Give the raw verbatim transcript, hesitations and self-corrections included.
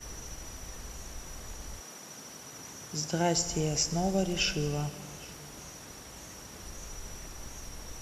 здрасьте я снова решила